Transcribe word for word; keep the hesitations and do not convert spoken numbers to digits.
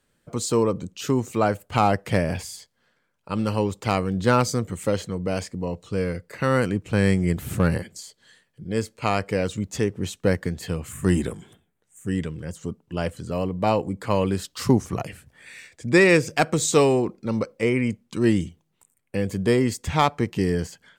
Episode of the Truth Life Podcast. I'm the host, Tyron Johnson, professional basketball player currently playing in France. In this podcast, we take respect until freedom. Freedom, that's what life is all about. We call this Truth Life. Today is episode number eighty-three, and today's topic is